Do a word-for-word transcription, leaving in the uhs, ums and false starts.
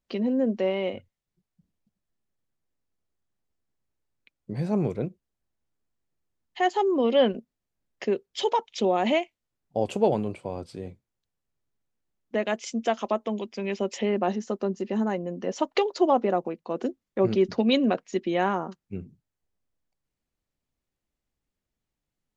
긴 했는데, 그럼 해산물은? 해산물은 그 초밥 좋아해? 어, 초밥 완전 좋아하지. 내가 진짜 가봤던 곳 중에서 제일 맛있었던 집이 하나 있는데, 석경초밥이라고 있거든? 응, 여기 도민 맛집이야. 응.